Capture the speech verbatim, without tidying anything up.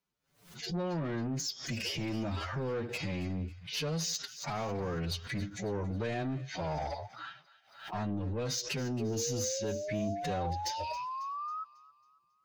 Florence became a hurricane just hours before landfall on the western Mississippi Delta.